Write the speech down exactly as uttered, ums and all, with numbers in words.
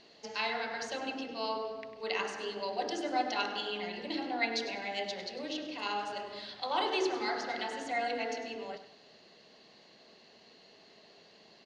I remember so many people would ask me, well, what does the red dot mean? Are you going to have an arranged marriage? Or do you worship cows? And a lot of these remarks weren't necessarily meant to be malicious.